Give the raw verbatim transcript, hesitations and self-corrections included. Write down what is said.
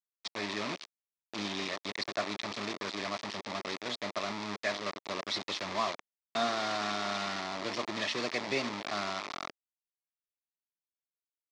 televisions i, i aquesta tarda Thomson Reuters i demà Thomson Reuters estem parlant un terç de la, de la precipitació anual. Uh, doncs la combinació d'aquest vent uh,